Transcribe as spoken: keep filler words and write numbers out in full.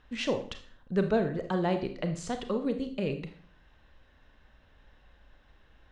Short, the bird alighted and sat over the egg.